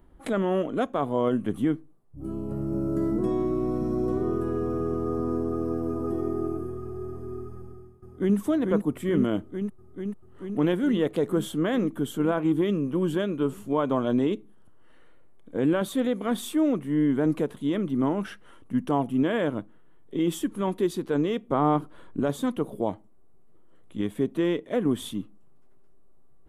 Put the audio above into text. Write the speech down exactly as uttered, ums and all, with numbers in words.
Acclamons la parole de Dieu. Une fois n'est pas coutume, une, une, une, on a vu il y a quelques semaines que cela arrivait une douzaine de fois dans l'année. La célébration du vingt-quatrième dimanche du temps ordinaire est supplantée cette année par la Sainte Croix, qui est fêtée elle aussi.